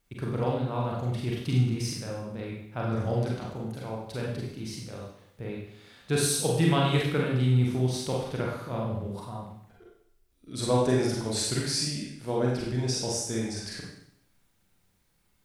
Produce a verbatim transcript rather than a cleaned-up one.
Ik heb er al en al, dan komt hier tien decibel bij. Hebben we honderd, dan komt er al twintig decibel bij. Dus op die manier kunnen die niveaus toch terug uh, omhoog gaan. Zowel tijdens de constructie van windturbines als tijdens het